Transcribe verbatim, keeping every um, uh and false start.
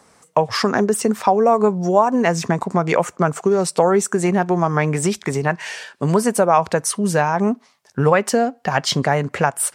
auch schon ein bisschen fauler geworden. Also ich meine, guck mal, wie oft man früher Stories gesehen hat, wo man mein Gesicht gesehen hat. Man muss jetzt aber auch dazu sagen, Leute, da hatte ich einen geilen Platz.